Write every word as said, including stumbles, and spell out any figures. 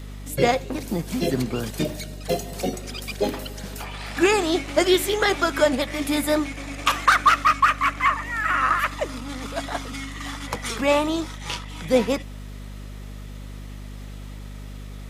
Is that hypnotism book? Granny, have you seen my book on hypnotism? Granny, the hip...